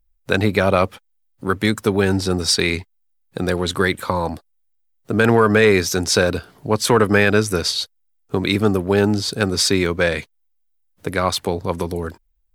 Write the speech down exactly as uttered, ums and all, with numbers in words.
Then he got up, rebuked the winds and the sea, and there was great calm. The men were amazed and said, "What sort of man is this, whom even the winds and the sea obey?" The Gospel of the Lord.